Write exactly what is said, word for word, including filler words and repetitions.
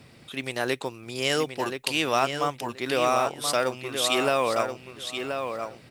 criminales con miedo. ¿Por qué Batman? ¿Por qué le va a usar un murciélago ahora?